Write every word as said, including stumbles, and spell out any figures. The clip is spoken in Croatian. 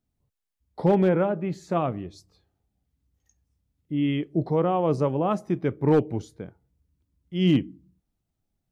Kome radi savjest i ukorava za vlastite propuste i